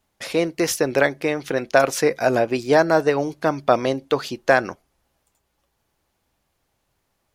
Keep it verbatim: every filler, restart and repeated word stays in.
Agentes tendrán que enfrentarse a la villana de un campamento gitano.